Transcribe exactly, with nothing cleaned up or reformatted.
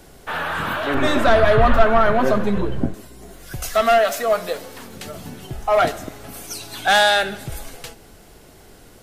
Please, I, I want, I want, I want something good. Camera, I see on them. All right, and